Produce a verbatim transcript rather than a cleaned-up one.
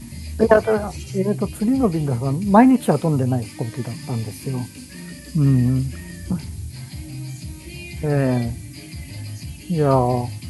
いや、ただえっと、次の便だから、毎日は飛んでない飛行機だったんですよ。うん。ええいやー